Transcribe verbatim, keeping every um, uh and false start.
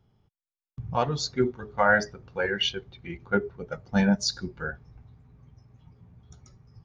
Autoscoop requires the player ship to be equipped with a Planet Scooper.